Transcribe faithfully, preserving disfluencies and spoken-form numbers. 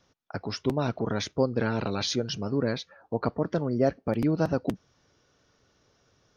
Acostuma a correspondre a relacions madures o que porten un llarg període de convivència.